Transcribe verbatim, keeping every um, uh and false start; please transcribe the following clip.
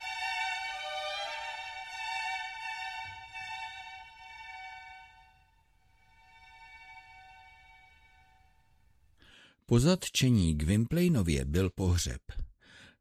Po zatčení Gwynplainově byl pohřeb.